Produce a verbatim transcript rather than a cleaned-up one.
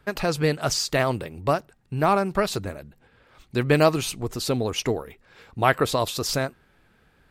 has been astounding, but not unprecedented. There have been others with a similar story. Microsoft's ascent